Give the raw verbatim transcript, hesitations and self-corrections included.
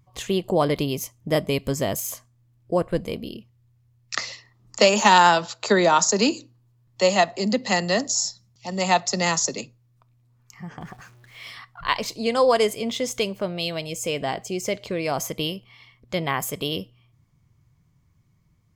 three qualities that they possess, what would they be? They have curiosity, they have independence, and they have tenacity. You know what is interesting for me when you say that? So you said curiosity, tenacity.